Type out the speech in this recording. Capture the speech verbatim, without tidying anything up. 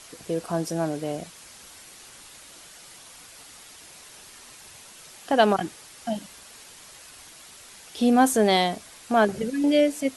っていう感じなので、ただまあ、はい、聞きますね。まあ自分で設